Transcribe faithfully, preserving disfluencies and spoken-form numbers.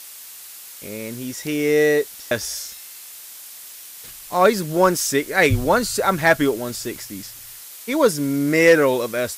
And he's hit. Yes. Oh, he's one sixty. Hey, one. I'm happy with one sixties. He was middle of S